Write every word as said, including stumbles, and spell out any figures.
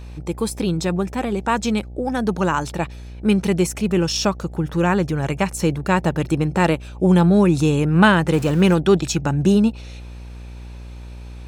Te costringe a voltare le pagine una dopo l'altra, mentre descrive lo shock culturale di una ragazza educata per diventare una moglie e madre di almeno dodici bambini,